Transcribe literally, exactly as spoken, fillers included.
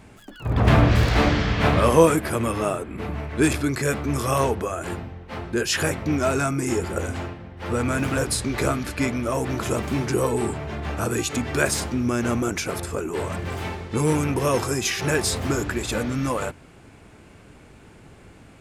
Ahoi, Kameraden. Ich bin Captain Raubein, der Schrecken aller Meere. Bei meinem letzten Kampf gegen Augenklappen Joe habe ich die Besten meiner Mannschaft verloren. Nun brauche ich schnellstmöglich eine neue.